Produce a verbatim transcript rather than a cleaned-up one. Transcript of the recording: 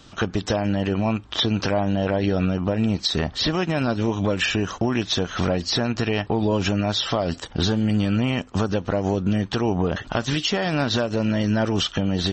капитальный ремонт центральной районной больницы. Сегодня на двух больших улицах в райцентре уложен асфальт, заменены водопроводные трубы. Отвечая на заданный на русском языке